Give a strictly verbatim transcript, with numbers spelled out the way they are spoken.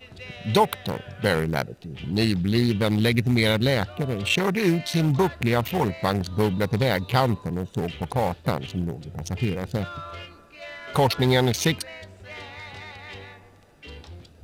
doktor Barry Laverty, nybliven legitimerad läkare, körde ut sin buckliga folkvagnsbubbla till vägkanten och såg på kartan som låg i passagerarsätet. Korsningen six